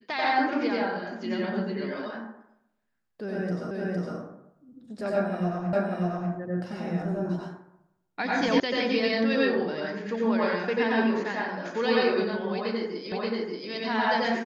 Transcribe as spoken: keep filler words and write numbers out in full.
大家都是这样的，自己人和自己人玩。对的，对的，交朋友还是看缘分吧。而且在这边对我们中国人非常友善的，除了有一个挪威的姐姐，因为因为她在